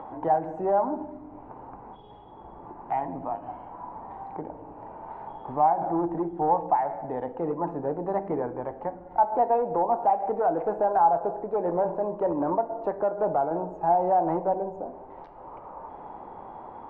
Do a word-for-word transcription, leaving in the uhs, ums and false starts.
calcium and one. One two three four five दे रखे elements, इधर भी दे रखे इधर दे रखे। अब क्या करें, दोनों साइड के जो L S S and R S S के जो एलिमेंट्स हैं, क्या नंबर चेक करते बैलेंस है या नहीं बैलेंस है।